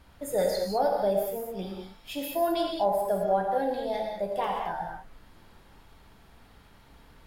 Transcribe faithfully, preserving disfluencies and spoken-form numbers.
Users work by simply siphoning off the water near the cathode.